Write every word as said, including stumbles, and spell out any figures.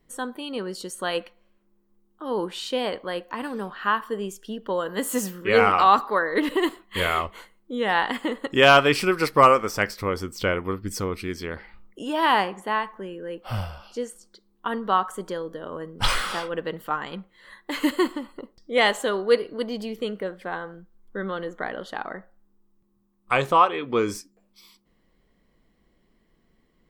something, it was just like, oh shit, like I don't know half of these people and this is really yeah. awkward. yeah. Yeah. yeah, they should have just brought out the sex toys instead. It would have been so much easier. Yeah, exactly. Like just unbox a dildo and that would have been fine. yeah, so what what did you think of um, Ramona's bridal shower? I thought it was